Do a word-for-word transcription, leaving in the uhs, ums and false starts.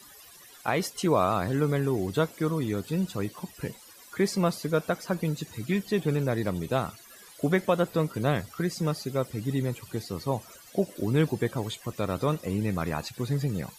아이스티와 헬로멜로 오작교로 이어진 저희 커플. 크리스마스가 딱 사귄 지 백 일째 되는 날이랍니다. 고백받았던 그날 크리스마스가 백 일이면 좋겠어서 꼭 오늘 고백하고 싶었다라던 애인의 말이 아직도 생생해요.